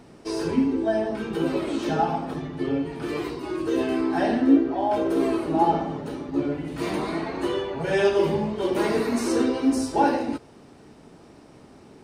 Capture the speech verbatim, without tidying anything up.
Sweetland was showered, and all the flowers, where the hula ladies sing and sway.